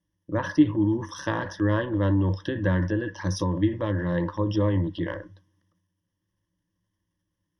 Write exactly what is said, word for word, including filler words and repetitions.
وقتی حروف خط، رنگ و نقطه در دل تصاویر و رنگها جای میگیرند